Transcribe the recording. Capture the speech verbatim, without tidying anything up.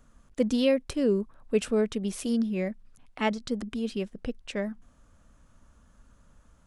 The deer, too, which were to be seen here, added to the beauty of the picture.